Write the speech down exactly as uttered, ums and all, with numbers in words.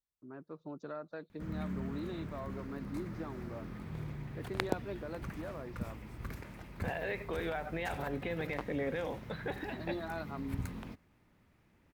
मैं तो सोच रहा था कहीं आप ढूंढ ही नहीं पाओगे, मैं जीत जाऊंगा, लेकिन ये आपने गलत किया भाई साहब। अरे कोई बात नहीं, आप हल्के में कैसे ले रहे हो? नहीं यार, हम